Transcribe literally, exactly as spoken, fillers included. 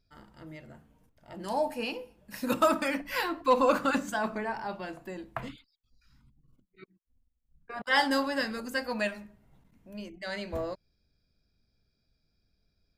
Ah, mierda. Ah, no, ¿qué? Comer popo con sabor a a pastel. Total, no, pues a mí me gusta comer. Ni, no, ni modo.